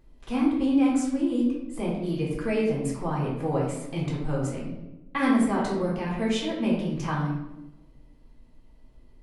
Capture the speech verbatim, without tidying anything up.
"Can't be next week," said Edith Craven's quiet voice, interposing. "Anna's got to work out her shirt-making time."